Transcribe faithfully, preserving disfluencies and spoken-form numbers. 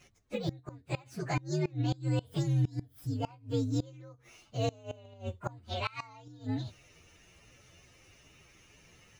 de encontrar su camino en medio de esa inmensidad de hielo eh, congelada ahí,